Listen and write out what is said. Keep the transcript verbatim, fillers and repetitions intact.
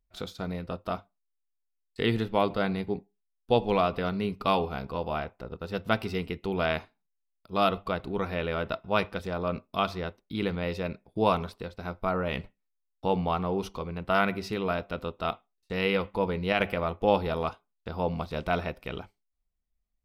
jaksossa, niin tota, se Yhdysvaltojen niin kuin populaatio on niin kauhean kova, että tota, sieltä väkisinkin tulee laadukkaita urheilijoita, vaikka siellä on asiat ilmeisen huonosti, jos tähän Bahrain hommaan on uskominen, tai ainakin sillä, että tota, se ei ole kovin järkevällä pohjalla se homma siellä tällä hetkellä.